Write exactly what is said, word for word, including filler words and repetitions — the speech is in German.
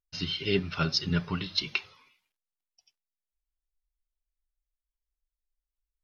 sich ebenfalls in der Politik.